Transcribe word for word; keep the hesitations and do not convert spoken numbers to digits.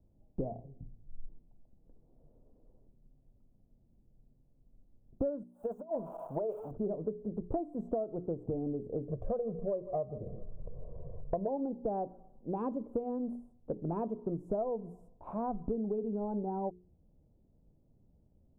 dead. There's, there's no way, you know, the, the place to start with this game is, is the turning point of the game. A moment that Magic fans, that the Magic themselves have been waiting on now